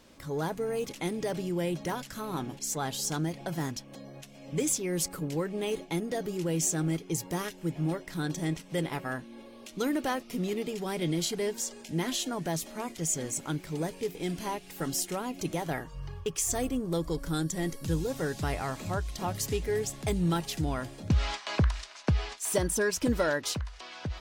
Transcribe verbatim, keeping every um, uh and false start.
collaborate N W A dot com slash summit event. This year's Coordinate N W A Summit is back with more content than ever. Learn about community-wide initiatives, national best practices on collective impact from Strive Together, exciting local content delivered by our Hark Talk speakers, and much more. Sensors converge.